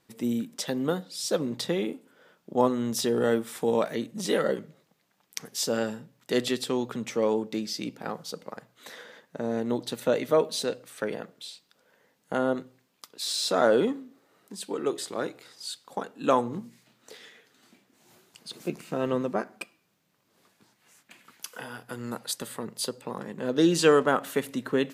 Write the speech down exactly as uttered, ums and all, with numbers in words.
The Tenma seven two one zero four eight zero. It's a digital control D C power supply. Uh, zero to thirty volts at three amps. Um, so, this is what it looks like. It's quite long. It's got a big fan on the back. Uh, and that's the front supply. Now these are about fifty quid